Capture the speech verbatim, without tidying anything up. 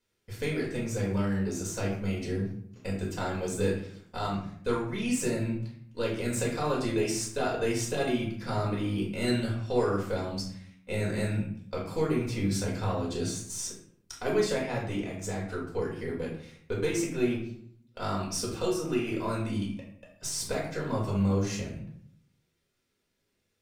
Favorite things I learned as a psych major at the time was that, um, the reason like, in psychology, they stu they studied comedy in horror films, and and according to psychologists I wish I had the exact report here, but but basically, um, supposedly on the spectrum of emotion